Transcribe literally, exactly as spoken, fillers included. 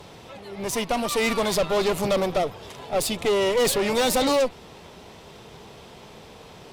Necesitamos seguir con ese apoyo, es fundamental. Así que eso, y un gran saludo.